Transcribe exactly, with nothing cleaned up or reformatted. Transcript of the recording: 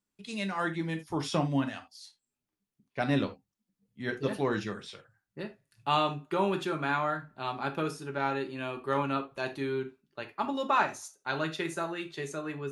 making an argument for someone else. Canelo, you're, the yeah. floor is yours, sir. Yeah. Um, going with Joe Mauer. Um, I posted about it, you know, growing up, that dude, like, I'm a little biased. I like Chase Utley. Chase Utley was